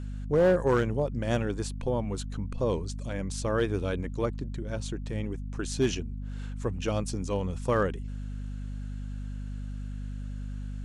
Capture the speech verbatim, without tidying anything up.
Where or in what manner this poem was composed, I am sorry that I neglected to ascertain with precision from Johnson's own authority.